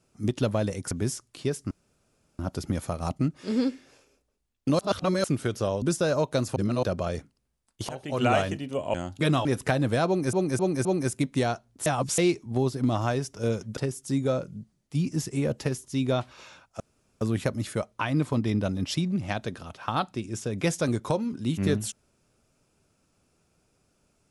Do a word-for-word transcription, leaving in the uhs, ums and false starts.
mittlerweile Ex-Biss, Kirsten hat es mir verraten. Mhm. Neutrachtermessen für zu Hause. Bist da ja auch ganz immer noch dabei. Ich habe die online. Gleiche, die du auch. Ja. Genau, jetzt keine Werbung. Es, es, es, es gibt ja C, wo es immer heißt, äh, Testsieger, die ist eher Testsieger. Also ich habe mich für eine von denen dann entschieden, Härtegrad hart. Die ist äh, gestern gekommen, liegt mhm. jetzt